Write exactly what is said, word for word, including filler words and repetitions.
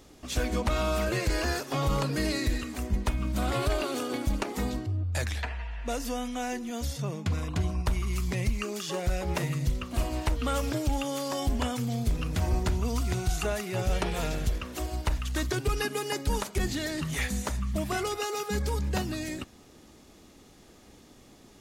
Shake your body on me. Ah. Aigle. Bazwanga nyoso balingi meyo jamais. Mamu, mamu, yo Zayana. Je vais te donner, donner tout ce que j'ai. Yes. On va lever, lever toute l'année.